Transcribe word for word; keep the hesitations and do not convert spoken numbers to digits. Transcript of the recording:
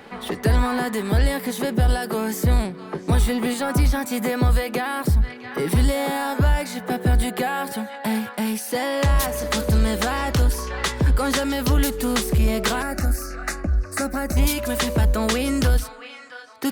Je fais tellement la démolir que je vais perdre la caution. Moi je suis le plus gentil, gentil des mauvais garçons. Et vu les airbags, j'ai pas perdu carton. Hey, hey, celle-là, c'est pour tous mes vatos. Quand jamais voulu tout ce qui est gratos. Sois pratique, mais fais pas ton Windows. Tout